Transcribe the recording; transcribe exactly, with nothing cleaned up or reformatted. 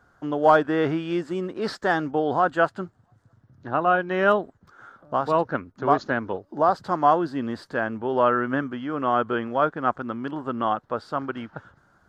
On the way there, he is in Istanbul. Hi, Justin. Hello, Neil. Last, Welcome to last, Istanbul. Last time I was in Istanbul, I remember you and I being woken up in the middle of the night by somebody